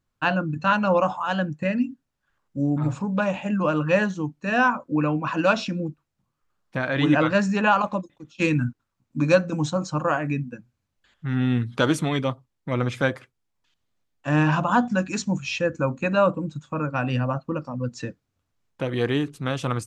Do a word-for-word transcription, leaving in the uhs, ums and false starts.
العالم بتاعنا وراحوا عالم تاني، اه ومفروض بقى يحلوا الغاز وبتاع، ولو ما حلوهاش يموتوا. تقريبا. والالغاز دي لها علاقه بالكوتشينه. بجد مسلسل رائع جدا. امم طب اسمه ايه ده ولا مش فاكر؟ أه هبعت لك اسمه في الشات لو كده، وتقوم تتفرج عليه، هبعته لك على الواتساب. طب يا ريت، ماشي، انا